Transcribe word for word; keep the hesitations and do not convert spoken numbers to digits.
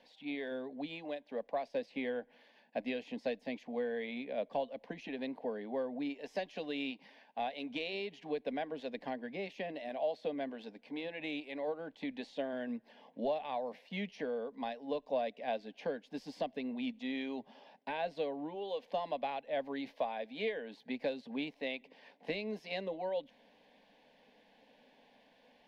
year, we went through a process here at the Oceanside Sanctuary uh, called Appreciative Inquiry, where we essentially uh, engaged with the members of the congregation and also members of the community in order to discern what our future might look like as a church. This is something we do as a rule of thumb about every five years because we think things in the world